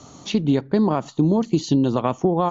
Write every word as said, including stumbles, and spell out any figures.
Kečč i d-yeqqim ɣef tmurt isenned ɣef uɣaṛ.